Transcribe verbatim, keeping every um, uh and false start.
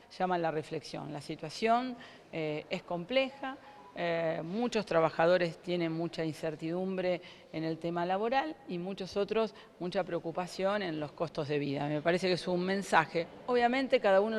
llama la reflexión. La situación eh, es compleja, eh, muchos trabajadores tienen mucha incertidumbre en el tema laboral y muchos otros mucha preocupación en los costos de vida. Me parece que es un mensaje. Obviamente cada uno